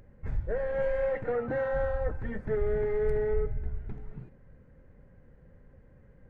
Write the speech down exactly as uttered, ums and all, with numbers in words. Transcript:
Et qu'on a sucé.